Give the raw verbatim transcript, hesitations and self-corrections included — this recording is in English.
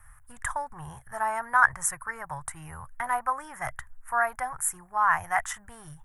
You told me that I am not disagreeable to you, and I believe it, for I don't see why that should be.